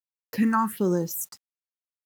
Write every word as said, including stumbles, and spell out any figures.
Caenophilist